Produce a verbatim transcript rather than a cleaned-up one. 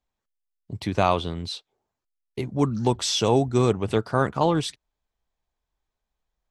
in two thousands, it would look so good with their current colors.